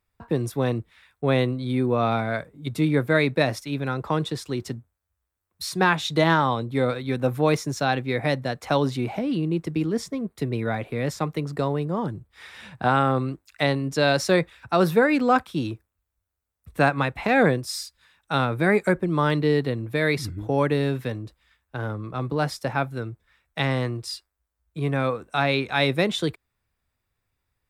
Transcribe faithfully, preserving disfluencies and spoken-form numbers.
happens when when you are you do your very best, even unconsciously, to smash down your your the voice inside of your head that tells you, hey, you need to be listening to me right here, something's going on. Um and uh, so I was very lucky that my parents are very open-minded and very supportive, mm-hmm. and um I'm blessed to have them. And you know I I eventually